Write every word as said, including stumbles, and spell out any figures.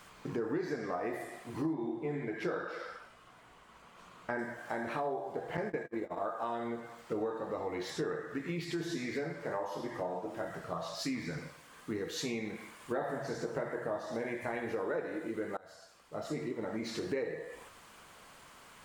the risen life grew in the church, and, and how dependent we are on the work of the Holy Spirit. The Easter season can also be called the Pentecost season. We have seen references to Pentecost many times already, even last, last week, even on Easter Day.